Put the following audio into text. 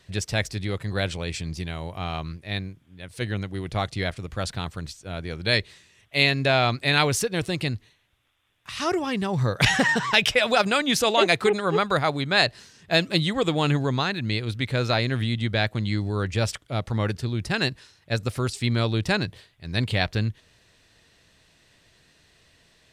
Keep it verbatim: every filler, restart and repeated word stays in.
Just texted you a congratulations, you know, um, and figuring that we would talk to you after the press conference uh, the other day. And um, and I was sitting there thinking, how do I know her? I can't. Well, I've known you so long, I couldn't remember how we met. And, and you were the one who reminded me. It was because I interviewed you back when you were just uh, promoted to lieutenant as the first female lieutenant and then captain.